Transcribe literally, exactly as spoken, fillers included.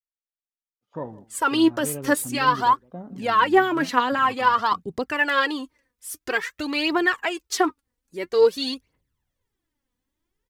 समीपस्थस्याः व्यायामशालायाः उपकरणानि स्प्रष्टुमेव न ऐच्छम्, यतो हि